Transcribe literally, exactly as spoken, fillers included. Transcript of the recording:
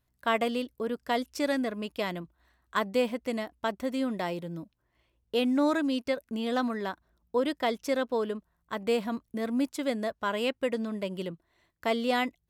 കടലിൽ ഒരു കൽച്ചിറ നിർമ്മിക്കാനും അദ്ദേഹത്തിന് പദ്ധതിയുണ്ടായിരുന്നു. എണ്ണൂറ് മീറ്റർ നീളമുള്ള ഒരു കൽച്ചിറ പോലും അദ്ദേഹം നിർമ്മിച്ചുവെന്ന് പറയപ്പെടുന്നുണ്ടെങ്കിലും കല്യാൺ